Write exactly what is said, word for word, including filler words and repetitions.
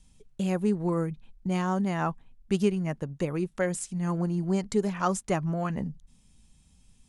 every word, now, now, beginning at the very first, you know, when he went to the house that morning.